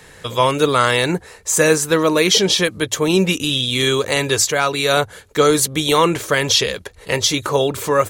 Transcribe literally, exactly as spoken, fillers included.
Von der Leyen says the relationship between the E U and Australia goes beyond friendship, and she called for a